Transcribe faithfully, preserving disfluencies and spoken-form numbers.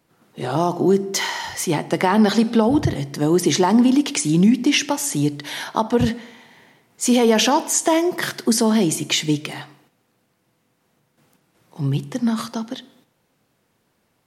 Ja, gut. Sie hätten gerne ein bisschen geplaudert, weil es war langweilig, nichts ist passiert. Aber sie haben an Schatz gedacht und so haben sie geschwiegen. Um Mitternacht aber